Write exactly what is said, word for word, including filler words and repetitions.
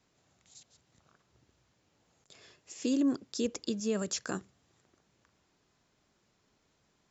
фильм кит и девочка